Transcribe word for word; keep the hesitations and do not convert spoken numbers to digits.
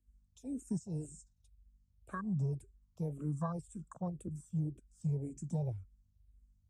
Two physicists, Candide, they have revised the quantum field theory together.